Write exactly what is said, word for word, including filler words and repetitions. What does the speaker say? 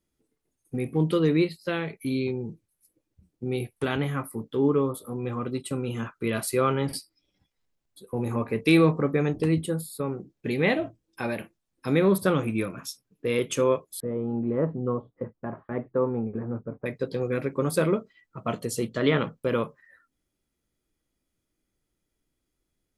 mi punto de vista y mis planes a futuros, o mejor dicho, mis aspiraciones o mis objetivos propiamente dichos son, primero, a ver, a mí me gustan los idiomas. De hecho, sé inglés, no es perfecto, mi inglés no es perfecto, tengo que reconocerlo. Aparte sé italiano, pero